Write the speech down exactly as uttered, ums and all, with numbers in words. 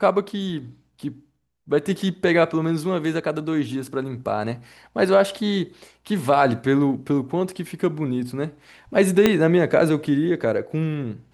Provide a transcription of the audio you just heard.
acaba que, que vai ter que pegar pelo menos uma vez a cada dois dias para limpar, né? Mas eu acho que, que vale pelo, pelo quanto que fica bonito, né? Mas e daí, na minha casa, eu queria, cara, com